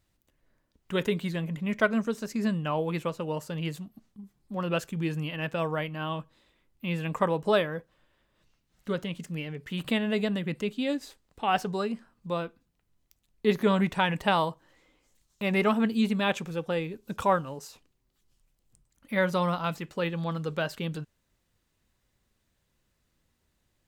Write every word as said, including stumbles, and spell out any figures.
Do I think he's going to continue struggling for this season? No, he's Russell Wilson. He's one of the best Q Bs in the N F L right now, and he's an incredible player. Do I think he's going to be an M V P candidate again? Maybe I think he is, possibly, but it's going to be time to tell. And they don't have an easy matchup because they play the Cardinals. Arizona obviously played in one of the best games of